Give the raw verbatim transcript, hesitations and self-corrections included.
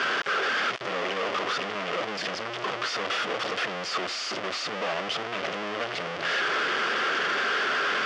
Och också den här önskan som också ofta finns hos, hos barn som egentligen verkligen